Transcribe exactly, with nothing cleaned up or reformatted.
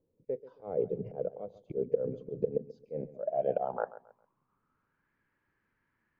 thick hide and had osteoderms within its skin for added armor.